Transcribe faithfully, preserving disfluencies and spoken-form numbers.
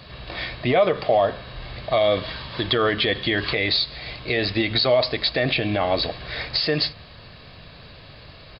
The other part of the Durajet gear case is the exhaust extension nozzle. Since